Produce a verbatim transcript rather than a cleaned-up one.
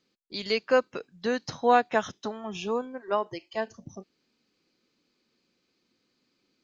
Il écope deux-trois cartons jaunes lors des quatre premiers matchs.